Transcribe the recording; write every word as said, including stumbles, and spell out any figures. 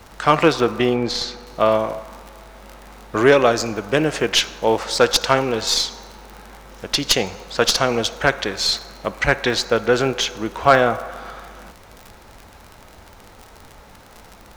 countless of beings are realizing the benefit of such timeless teaching, such timeless practice, a practice that doesn't require